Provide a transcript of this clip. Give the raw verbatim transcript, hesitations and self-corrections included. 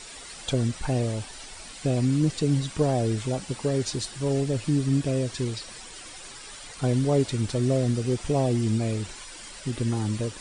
turned pale, then knitting his brows like the greatest of all the heathen deities. "I am waiting to learn the reply you made," he demanded.